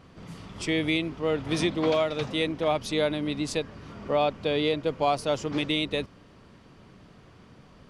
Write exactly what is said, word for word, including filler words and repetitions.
tjugofint për të vizituar dhe të jenë të hapësira në mjediset, pra të jenë të pastra shumë me dinjitet.